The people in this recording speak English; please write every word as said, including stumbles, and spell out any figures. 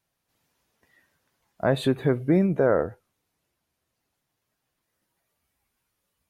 I should have been there.